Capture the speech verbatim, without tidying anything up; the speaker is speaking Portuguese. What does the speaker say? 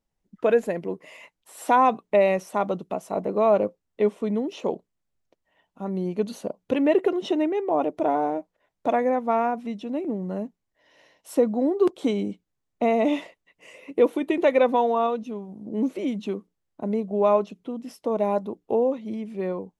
Por exemplo, sá- é, sábado passado agora, eu fui num show. Amiga do céu. Primeiro que eu não tinha nem memória para para gravar vídeo nenhum, né? Segundo que é, eu fui tentar gravar um áudio, um vídeo. Amigo, o áudio tudo estourado, horrível.